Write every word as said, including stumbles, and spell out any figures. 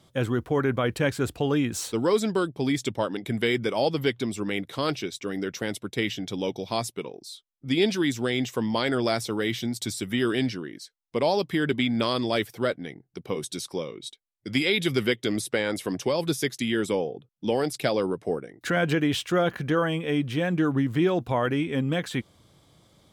as reported by Texas police. The Rosenberg Police Department conveyed that all the victims remained conscious during their transportation to local hospitals. The injuries range from minor lacerations to severe injuries, but all appear to be non-life-threatening, the Post disclosed. The age of the victims spans from twelve to sixty years old. Lawrence Keller reporting. Tragedy struck during a gender reveal party in Mexico.